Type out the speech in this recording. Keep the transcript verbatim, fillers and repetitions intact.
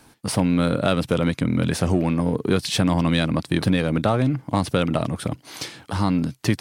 som även spelar mycket med Lisa Horn, och jag känner honom genom att vi turnerar med Darin, och han spelar med Darin också. Han tyckte